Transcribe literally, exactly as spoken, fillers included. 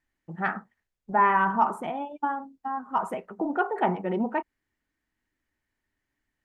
chẳng hạn, và họ sẽ, ơ, ơ, họ sẽ cung cấp tất cả những cái đấy một cách